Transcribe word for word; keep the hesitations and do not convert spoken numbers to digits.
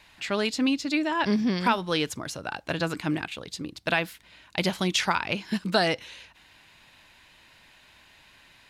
naturally to me to do that. Mm-hmm. Probably it's more so that, that it doesn't come naturally to me. But I've, I definitely try. But